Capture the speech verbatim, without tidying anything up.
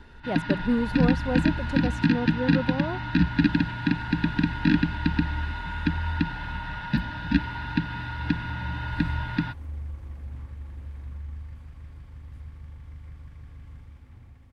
Yes, but whose horse was it that took us to North Riverboro?